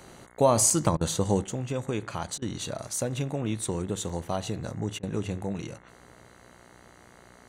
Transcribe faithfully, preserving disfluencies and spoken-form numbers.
挂四档的时候中间会卡滞一下，三千公里左右的时候发现的，目前六千公里啊。